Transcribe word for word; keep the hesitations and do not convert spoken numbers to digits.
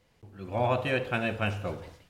Le Grand Raté avec Traîneau et Prince Stop.